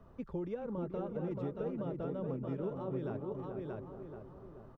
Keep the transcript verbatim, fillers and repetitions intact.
ખોડિયાર માતા અને જેતઈ માતાના મંદિરો આવેલા આવેલા